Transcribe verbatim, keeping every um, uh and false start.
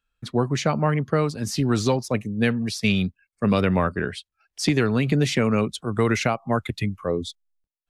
work with Shop Marketing Pros and see results like you've never seen from other marketers. See their link in the show notes or go to shop marketing pros